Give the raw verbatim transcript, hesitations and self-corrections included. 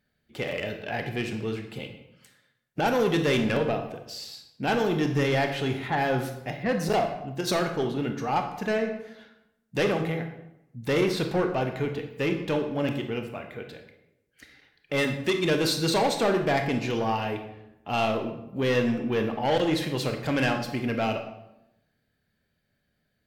K at Activision Blizzard King. Not only did they know about this, not only did they actually have a heads up that this article was going to drop today, they don't care. They support Bobby Kotick. They don't want to get rid of Bobby Kotick. And th- you know, this this all started back in July uh, when when all of these people started coming out and speaking about